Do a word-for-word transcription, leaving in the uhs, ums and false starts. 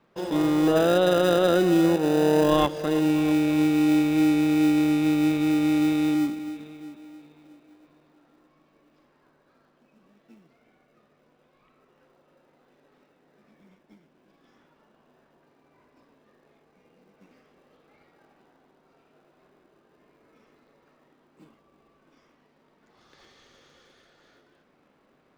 الرحمن الرحيم